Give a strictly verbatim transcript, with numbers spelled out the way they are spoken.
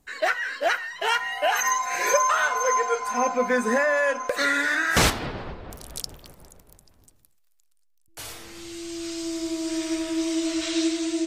Look at the top of his head.